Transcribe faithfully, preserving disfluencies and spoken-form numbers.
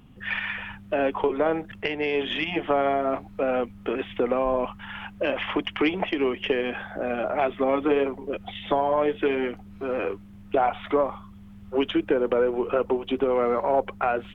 کلاً انرژی و به اصطلاح فوتپرینتی رو که از لحاظ سایز دستگاه وجود داره برای به وجود آوردن آب از